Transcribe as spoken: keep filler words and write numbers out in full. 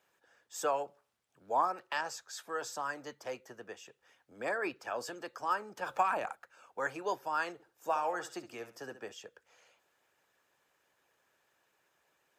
So Juan asks for a sign to take to the bishop. Mary tells him to climb to Tepeyac, where he will find flowers to give to the bishop.